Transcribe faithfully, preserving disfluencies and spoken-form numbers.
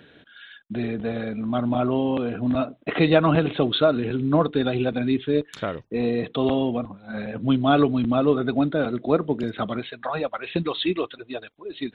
de, del Mar Malo es una es que ya no es el Sausal, es el norte de la isla Tenerife. Claro. Eh, es todo, bueno, eh, es muy malo, muy malo. Date cuenta del cuerpo que desaparece en roja y aparecen los siglos tres días después. Es decir,